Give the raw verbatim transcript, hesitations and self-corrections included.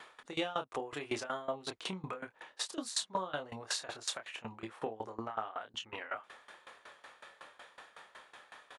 The yard porter, his arms akimbo, stood smiling with satisfaction before the large mirror.